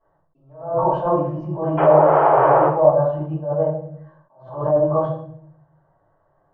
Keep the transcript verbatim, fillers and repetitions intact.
Inolako zauri fisikorik gabe egiteko arrazoirik gabe, asko da nik uste.